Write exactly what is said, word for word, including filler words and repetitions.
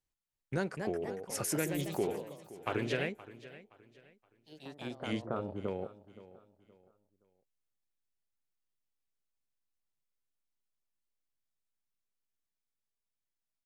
なんかこう、さすがに一個あるんじゃない？いい感じの。